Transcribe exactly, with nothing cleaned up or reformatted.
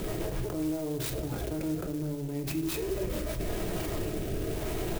Пожалуйста, второй канал найдите.